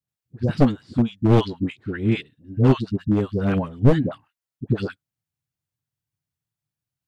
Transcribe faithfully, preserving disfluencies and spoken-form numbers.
Because that's when the sweet deals will be created. And those are the deals that I want to lend on. Because